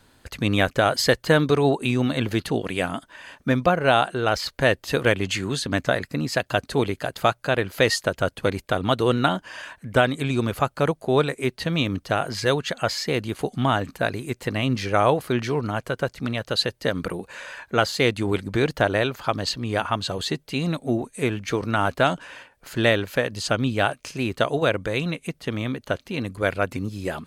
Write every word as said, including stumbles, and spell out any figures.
tminja ta' Settembru jum il-Vitorja. Min barra l-aspett reliġjuż meta l-Knisja Kattolika tfakkar il-festa tat-Twelid tal-Madonna, dan il-jum ifakkar ukoll it-tmiem ta' żewġ assedji fuq Malta li t-tnejn ġraw fil-ġurnata ta' tminja ta' Settembru. L-assedju l-kbir tal-elf ħamesmija ħamsa u sittin u l-ġurnata fl-elf disamija tlieta u erbgħin it-tmiem tat-tieni Gwerra Dinjija.